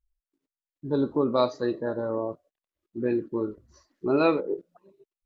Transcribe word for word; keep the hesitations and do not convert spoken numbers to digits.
बिल्कुल बात सही कह रहे हो आप। बिल्कुल। मतलब